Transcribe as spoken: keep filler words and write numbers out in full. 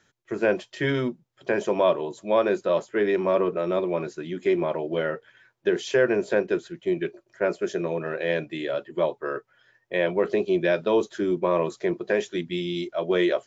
present two potential models. One is the Australian model, and another one is the U K model, where there's shared incentives between the transmission owner and the uh, developer. And we're thinking that those two models can potentially be a way of